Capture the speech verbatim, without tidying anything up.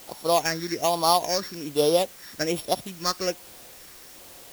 vooral aan jullie allemaal, als je een idee hebt, dan is het echt niet makkelijk